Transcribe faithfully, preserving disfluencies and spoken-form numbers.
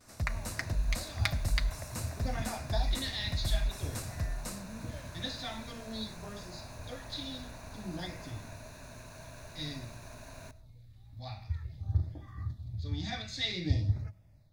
We're going to hop back into Acts chapter three. And this time we're going to read verses thirteen through nineteen. And wow. So when you haven't saved in,